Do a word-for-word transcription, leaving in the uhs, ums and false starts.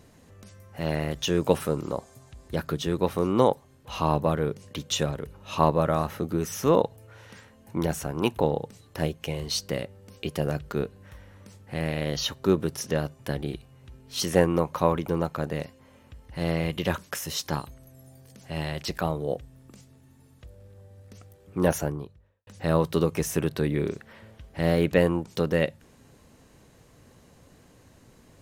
えー、じゅうごふんの約じゅうごふんのハーバルリチュアル、ハーバルアフグースを皆さんにこう体験していただく、えー、植物であったり自然の香りの中で、えー、リラックスした、えー、時間を皆さんに、えー、お届けするという、えー、イベントで